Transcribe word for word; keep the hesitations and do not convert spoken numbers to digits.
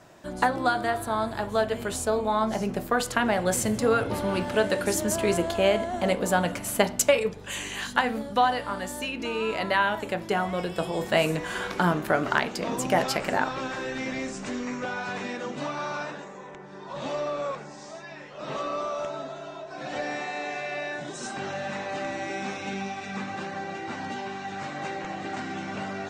I love that song. I've loved it for so long. I think the first time I listened to it was when we put up the Christmas tree as a kid, and it was on a cassette tape. I've bought it on a C D, and now I think I've downloaded the whole thing um, from iTunes. You gotta check it out.